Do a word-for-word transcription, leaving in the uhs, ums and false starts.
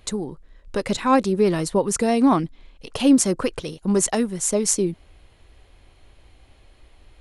tall, but could hardly realise what was going on. It came so quickly and was over so soon.